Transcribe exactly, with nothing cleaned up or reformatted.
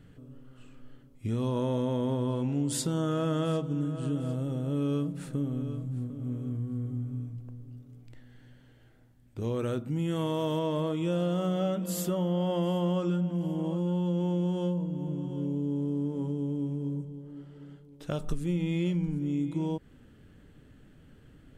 یا موسی ابن جعفر دارد می آید سال نو، تقویم می گو